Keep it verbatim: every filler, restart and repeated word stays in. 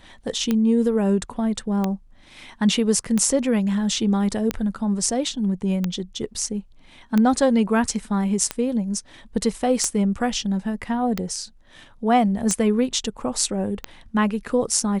that she knew the road quite well, and she was considering how she might open a conversation with the injured gypsy, and not only gratify his feelings, but efface the impression of her cowardice, when, as they reached a crossroad, Maggie caught sight